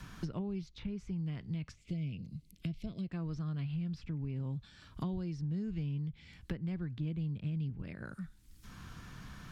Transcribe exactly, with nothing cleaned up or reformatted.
I was always chasing that next thing. I felt like I was on a hamster wheel, always moving, but never getting anywhere.